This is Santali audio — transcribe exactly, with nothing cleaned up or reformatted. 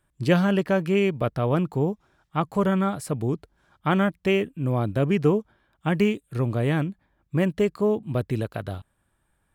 ᱡᱟᱦᱟᱸ ᱞᱮᱠᱟᱜᱮ, ᱵᱟᱛᱟᱣᱟᱱ ᱠᱚ ᱟᱠᱷᱚᱨᱟᱱᱟᱜ ᱥᱟᱹᱵᱩᱫᱽ ᱟᱱᱟᱴ ᱛᱮ ᱱᱚᱣᱟ ᱫᱟᱹᱵᱤ ᱫᱚ ᱟᱹᱰᱤ ᱨᱚᱝᱭᱟᱱ ᱢᱮᱱᱛᱮ ᱠᱚ ᱵᱟᱹᱛᱤᱞ ᱟᱠᱟᱫᱟ ᱾